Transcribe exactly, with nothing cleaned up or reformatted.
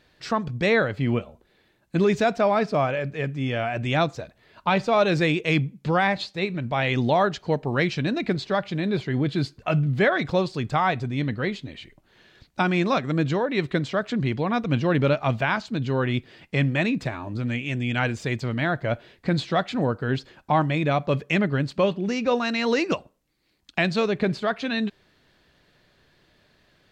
Trump bear, if you will. At least that's how I saw it at, at the uh, at the outset. I saw it as a, a brash statement by a large corporation in the construction industry, which is uh, very closely tied to the immigration issue. I mean, look, the majority of construction people, or not the majority, but a, a vast majority in many towns in the in the United States of America, construction workers are made up of immigrants, both legal and illegal. And so the construction industry